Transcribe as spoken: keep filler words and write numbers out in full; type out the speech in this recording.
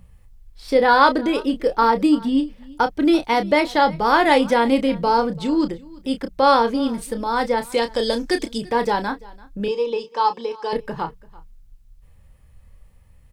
शराब दे इक आदी गी अपने ऐबै शा बाह्‌र आई जाने दे बावजूद इक भावहीन समाज आसेआ कलंकत कीता जाना मेरे लेई काबले करक हा।